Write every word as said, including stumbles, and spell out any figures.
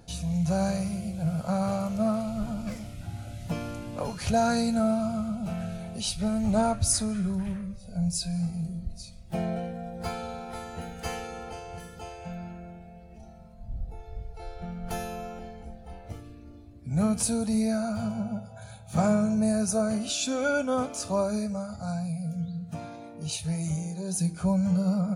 Bisschen deine Arme, oh Kleiner, ich bin absolut entzückt. Nur zu dir fallen mir solch schöne Träume ein. Ich will jede Sekunde